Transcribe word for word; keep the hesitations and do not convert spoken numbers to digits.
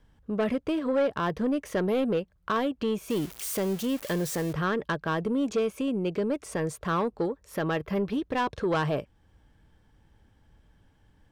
बढ़ते हुए आधुनिक समय में आई टी सी संगीत अनुसंधान अकादमी जैसी निगमित संस्थाओं को समर्थन भी प्राप्त हुआ है।